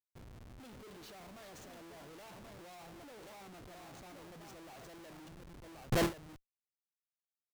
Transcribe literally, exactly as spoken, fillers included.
من كل شهر ما يسر الله له، ولو قام كما صام النبي صلى الله عليه وسلم